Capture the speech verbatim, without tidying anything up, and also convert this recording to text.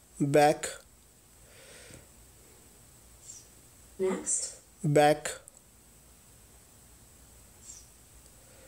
back, next, back,